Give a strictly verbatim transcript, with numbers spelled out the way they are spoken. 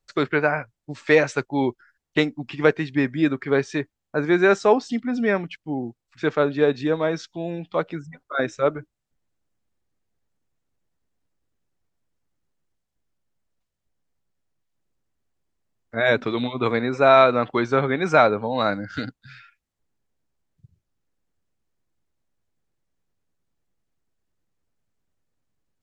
coisas, por exemplo, ah, com festa, com quem, o que vai ter de bebida, o que vai ser. Às vezes é só o simples mesmo, tipo, o que você faz no dia a dia, mas com um toquezinho a mais, sabe? É, todo mundo organizado, uma coisa organizada, vamos lá, né?